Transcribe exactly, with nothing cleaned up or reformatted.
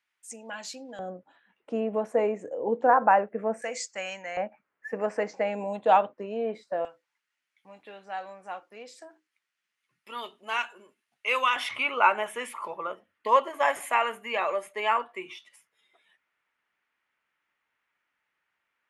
Sim, imaginando que vocês o trabalho que vocês têm, né, se vocês têm muito autista, muitos alunos autistas? Pronto, na- eu acho que lá nessa escola, todas as salas de aulas têm autistas.